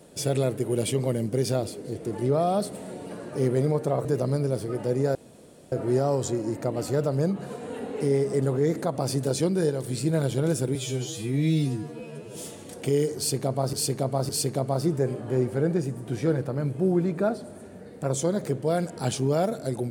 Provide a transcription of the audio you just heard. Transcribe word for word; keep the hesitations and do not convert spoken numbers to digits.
Hacer la articulación con empresas este, privadas. Eh, venimos trabajando también de la Secretaría de Cuidados y Discapacidad también, eh, en lo que es capacitación desde la Oficina Nacional de Servicio Civil, que se, capac se, capac se capaciten de diferentes instituciones también públicas, personas que puedan ayudar al cumplimiento